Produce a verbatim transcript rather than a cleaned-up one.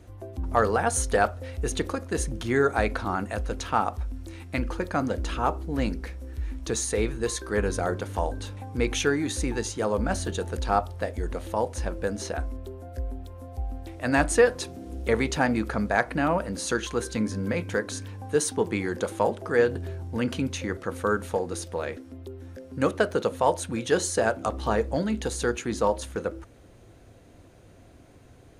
Our last step is to click this gear icon at the top and click on the top link to save this grid as our default. Make sure you see this yellow message at the top that your defaults have been set. And that's it. Every time you come back now and search listings in Matrix, this will be your default grid linking to your preferred full display. Note that the defaults we just set apply only to search results for the